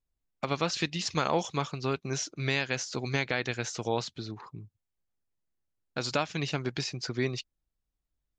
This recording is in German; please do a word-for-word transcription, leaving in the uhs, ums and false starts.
Aber was wir diesmal auch machen sollten, ist mehr Restaurant, mehr geile Restaurants besuchen. Also da finde ich, haben wir ein bisschen zu wenig.